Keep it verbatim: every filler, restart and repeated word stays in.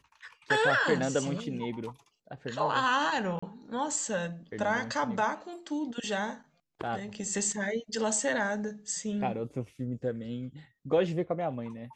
Que é com a Ah, Fernanda sim. Montenegro. A Fernanda? Claro. Nossa, pra Fernanda Montenegro. acabar com tudo já, Tá. né? Que você sai dilacerada. Sim. Cara, outro filme também. Gosto de ver com a minha mãe, né?